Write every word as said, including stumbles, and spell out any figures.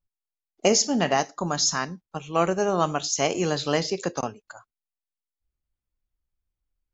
És venerat com a sant per l'Orde de la Mercè i l'Església catòlica.